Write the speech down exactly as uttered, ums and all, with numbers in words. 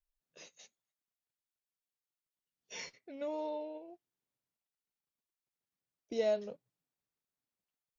No, piano.